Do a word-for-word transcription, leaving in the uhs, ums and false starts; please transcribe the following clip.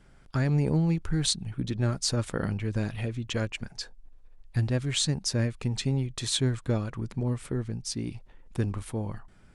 I am the only person who did not suffer under that heavy judgment, and ever since I have continued to serve God with more fervency than before.